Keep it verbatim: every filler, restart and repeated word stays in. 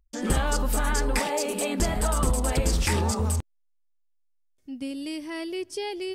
Love will find a way, ain't that always true? दिल हलचल